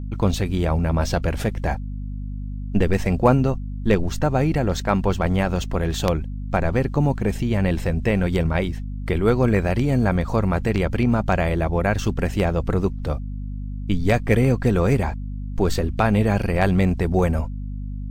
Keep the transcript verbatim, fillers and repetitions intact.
conseguía una masa perfecta. De vez en cuando le gustaba ir a los campos bañados por el sol para ver cómo crecían el centeno y el maíz, que luego le darían la mejor materia prima para elaborar su preciado producto. Y ya creo que lo era, pues el pan era realmente bueno.